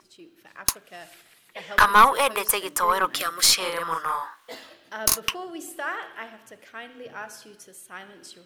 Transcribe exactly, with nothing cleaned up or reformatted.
amawuhendetse igitowero kya mushere muno. Uh, before we start, I have to kindly ask you to silence your